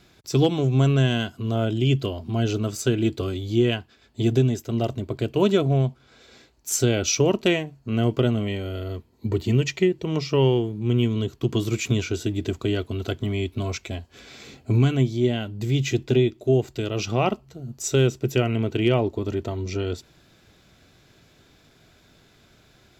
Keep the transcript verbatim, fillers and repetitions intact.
В цілому в мене на літо, майже на все літо, є єдиний стандартний пакет одягу. Це шорти, неопренові ботиночки, тому що мені в них тупо зручніше сидіти в каяку, не так німіють ножки. В мене є дві чи три кофти Rashguard, це спеціальний матеріал, котрий там вже